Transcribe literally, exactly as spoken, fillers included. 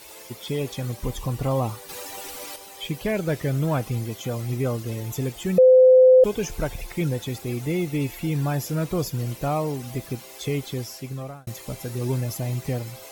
ceea ce nu poți controla. Și chiar dacă nu atingi acel nivel de înțelepciune, totuși practicând aceste idei vei fi mai sănătos mental decât cei ce sunt ignoranți față de lumea sa internă.